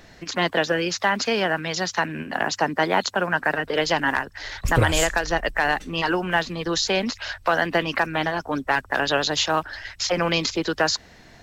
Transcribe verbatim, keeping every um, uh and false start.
metres de distància i, a més, estan, estan tallats per una carretera general. De Ostres. manera que, els, que ni alumnes ni docents poden tenir cap mena de contacte. Aleshores, això, sent un institut escolar,